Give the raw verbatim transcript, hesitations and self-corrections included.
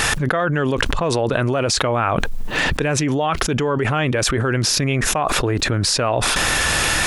The gardener looked puzzled and let us go out, but as he locked the door behind us, we heard him singing thoughtfully to himself.